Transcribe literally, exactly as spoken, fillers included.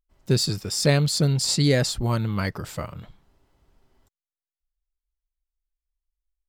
This is the Samson C S one microphone.